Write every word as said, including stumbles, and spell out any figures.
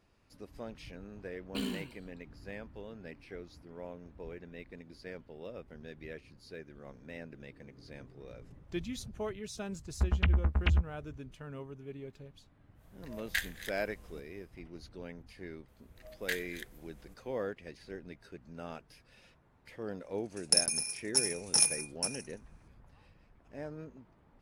the function. They want to make him an example, and they chose the wrong boy to make an example of, or maybe I should say the wrong man to make an example of. Did you support your son's decision to go to prison rather than turn over the videotapes? Well, most emphatically. If he was going to play with the court, I certainly could not turn over that material if they wanted it. And